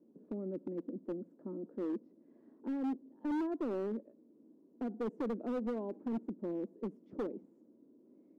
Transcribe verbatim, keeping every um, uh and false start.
form of making things concrete. Um, another of the sort of overall principles is choice.